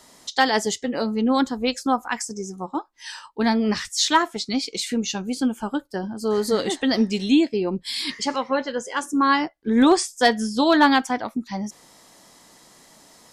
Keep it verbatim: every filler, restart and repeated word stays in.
Stall. Also ich bin irgendwie nur unterwegs, nur auf Achse diese Woche. Und dann nachts schlafe ich nicht. Ich fühle mich schon wie so eine Verrückte. Also so, ich bin im Delirium. Ich habe auch heute das erste Mal Lust seit so langer Zeit auf ein kleines